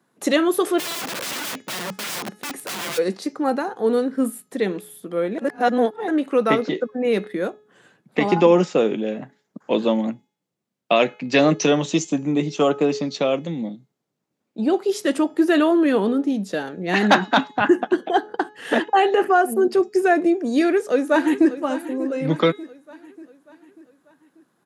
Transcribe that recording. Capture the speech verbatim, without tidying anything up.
Tiramisu fır böyle çıkmadan onun hız tiramisu böyle. Mikrodalgada Peki ne yapıyor? Peki falan. Doğru söyle o zaman. Canın tiramisu istediğinde hiç o arkadaşını çağırdın mı? Yok işte çok güzel olmuyor onu diyeceğim. Yani her defasında çok güzel deyip yiyoruz. O yüzden her defasında da yiyoruz.